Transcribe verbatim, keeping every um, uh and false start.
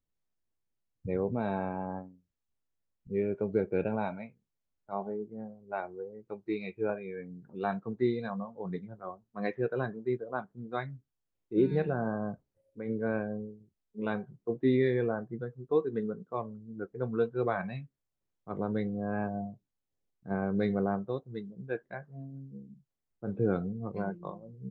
Nếu mà như công việc tớ đang làm ấy, so với ờ, làm với công ty ngày xưa thì làm công ty nào nó ổn định hơn rồi. Mà ngày xưa tớ làm công ty tớ làm kinh doanh thì ít nhất là Ừ. mình ờ, làm công ty làm kinh doanh không tốt thì mình vẫn còn được cái đồng lương cơ bản ấy, hoặc là mình à, à, mình mà làm tốt thì mình vẫn được các phần thưởng hoặc Ừ. là có